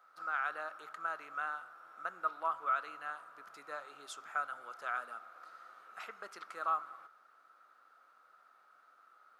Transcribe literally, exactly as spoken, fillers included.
على إكمال ما من الله علينا بابتدائه سبحانه وتعالى. أحبتي الكرام،